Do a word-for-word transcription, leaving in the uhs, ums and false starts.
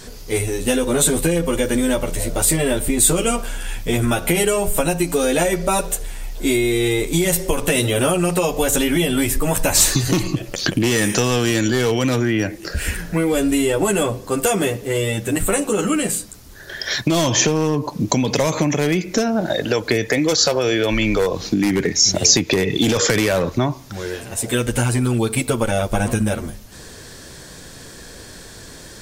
Eh, ya lo conocen ustedes porque ha tenido una participación en Al fin solo. Es maquero, fanático del iPad eh, y es porteño, ¿no? No todo puede salir bien, Luis. ¿Cómo estás? Bien, todo bien, Leo. Buenos días. Muy buen día. Bueno, contame, eh, ¿tenés franco los lunes? No, yo como trabajo en revista, lo que tengo es sábado y domingo libres, bien. Así que y los feriados, ¿no? Muy bien. Así que no te estás haciendo un huequito para, para atenderme.